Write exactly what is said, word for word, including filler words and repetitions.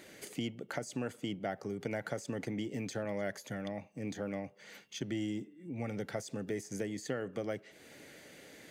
feed, customer feedback loop, and that customer can be internal or external. Internal should be one of the customer bases that you serve, but like